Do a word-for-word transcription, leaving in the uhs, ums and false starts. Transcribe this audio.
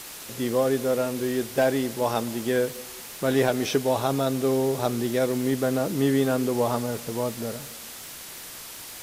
دیواری دارند و یه دری با همدیگه، ولی همیشه با همند و همدیگه رو میبینند و با هم ارتباط دارند.